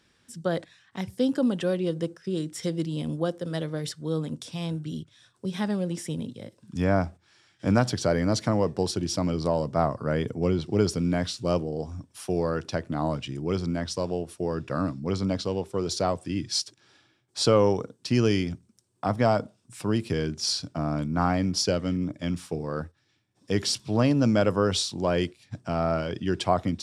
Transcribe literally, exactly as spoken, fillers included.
But I think a majority of the creativity and what the metaverse will and can be, we haven't really seen it yet. Yeah. And that's exciting. And that's kind of what Bull City Summit is all about, right? What is what is the next level for technology? What is the next level for Durham? What is the next level for the Southeast? So, Teely, I've got three kids, uh, nine, seven, and four. Explain the metaverse like uh, you're talking